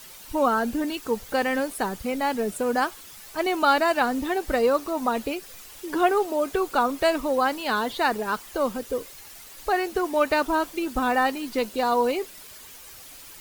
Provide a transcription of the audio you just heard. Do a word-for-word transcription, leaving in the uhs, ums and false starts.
હું આધુનિક ઉપકરણો સાથેના રસોડા અને મારા રાંધણ પ્રયોગો માટે ઘણું મોટું કાઉન્ટર હોવાની આશા રાખતો હતો, પરંતુ મોટાભાગની ભાડાની જગ્યાઓએ